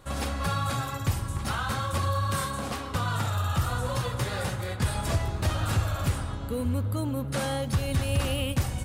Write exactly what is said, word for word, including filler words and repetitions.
कुमकुम पगले